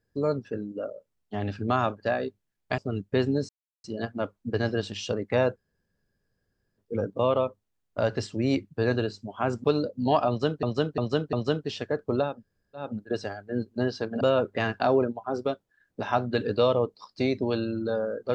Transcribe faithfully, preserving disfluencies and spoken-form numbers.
اصلا في ال... يعني في المعهد بتاعي احنا البيزنس، يعني احنا بندرس الشركات، الاداره، آه، تسويق، بندرس محاسبه، كل مو- انظمه انظمه انظمه انظمه الشركات كلها كلها بندرسها. يعني بندرس من بقى يعني اول المحاسبه لحد الاداره والتخطيط وال